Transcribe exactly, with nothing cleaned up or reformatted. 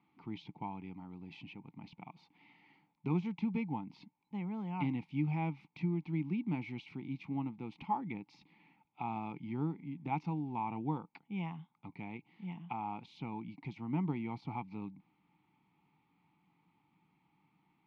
increase the quality of my relationship with my spouse. Those are two big ones. They really are. And if you have two or three lead measures for each one of those targets, uh, you're that's a lot of work. Yeah. Okay. Yeah. Uh, so, because remember, you also have the